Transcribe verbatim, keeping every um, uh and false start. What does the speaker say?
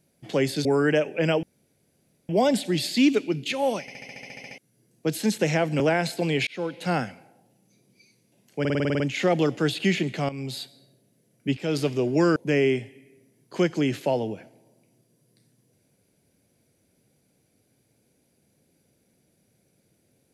places word and at once receive it with joy. But since they have no last only a short time, when, when, when trouble or persecution comes because of the word, they quickly fall away.